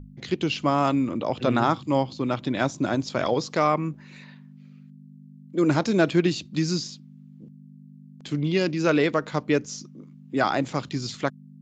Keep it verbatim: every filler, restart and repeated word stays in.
kritisch waren und auch danach mhm. noch, so nach den ersten ein, zwei Ausgaben. Nun hatte natürlich dieses Turnier, dieser Laver Cup jetzt ja einfach dieses Flak